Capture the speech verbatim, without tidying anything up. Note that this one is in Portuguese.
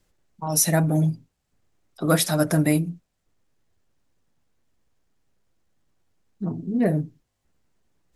Nossa, era bom. Eu gostava também. Olha.